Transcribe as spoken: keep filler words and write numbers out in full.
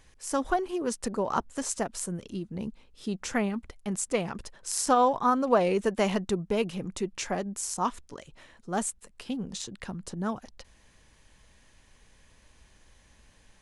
So when he was to go up the steps in the evening, he tramped and stamped so on the way that they had to beg him to tread softly, lest the king should come to know it.